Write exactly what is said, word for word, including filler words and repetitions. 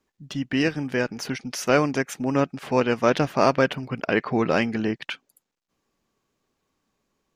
Die Beeren werden zwischen zwei und sechs Monaten vor der Weiterverarbeitung in Alkohol eingelegt.